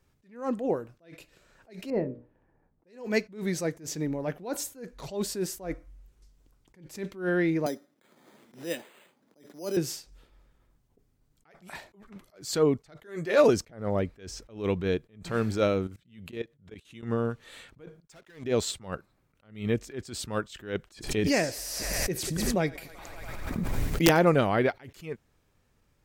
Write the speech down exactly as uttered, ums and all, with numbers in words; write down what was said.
then you're on board. Like, again, they don't make movies like this anymore. Like, what's the closest, like, contemporary, like, this? Like, what is... I, so Tucker and Dale is kind of like this a little bit in terms of you get the humor, but Tucker and Dale's smart. I mean, it's it's a smart script. It's, yes. It's, it's like... Yeah, I don't know. I, I can't...